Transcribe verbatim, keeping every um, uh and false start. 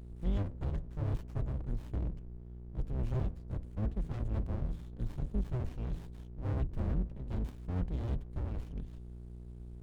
via electronic provoking suit, with the result that forty-five liberals and seven socialists were returned against forty-eight coalitionists.